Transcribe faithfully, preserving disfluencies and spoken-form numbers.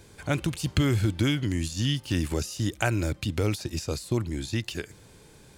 Un tout petit peu de musique et voici Anne Peebles et sa soul music.